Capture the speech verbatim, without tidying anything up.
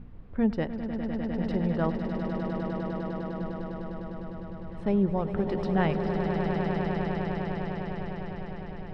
Print it, continued Elton. Say you won't print it tonight.